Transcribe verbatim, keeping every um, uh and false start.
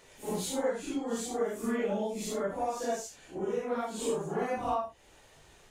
from square two or square three in a multi-square process, where they don't have to sort of ramp up